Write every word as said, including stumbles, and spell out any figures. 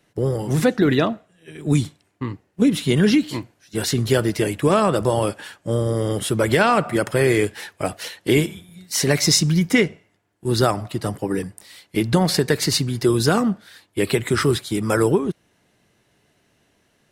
Bon, vous faites le lien ? Oui. Hum. Oui, parce qu'il y a une logique. Hum. Je veux dire, c'est une guerre des territoires. D'abord, euh, on se bagarre, et puis après, euh, voilà. Et c'est l'accessibilité aux armes qui est un problème. Et dans cette accessibilité aux armes, il y a quelque chose qui est malheureux.